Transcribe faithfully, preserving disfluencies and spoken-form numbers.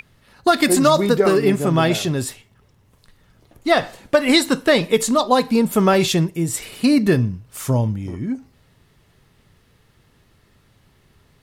Like, it's not that the information is... Yeah, but here's the thing. It's not like the information is hidden from you.